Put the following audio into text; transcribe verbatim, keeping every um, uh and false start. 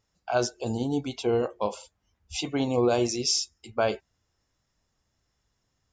As an inhibitor of fibrinolysis, it binds